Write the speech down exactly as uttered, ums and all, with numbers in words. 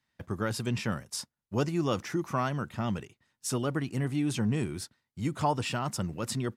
At Progressive Insurance, whether you love true crime or comedy, celebrity interviews or news, you call the shots on what's in your